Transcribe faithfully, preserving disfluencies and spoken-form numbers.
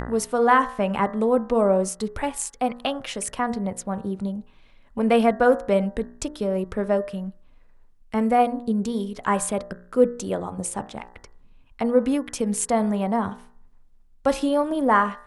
was for laughing at Lord Borough's depressed and anxious countenance one evening, when they had both been particularly provoking. And then, indeed, I said a good deal on the subject, and rebuked him sternly enough. But he only laughed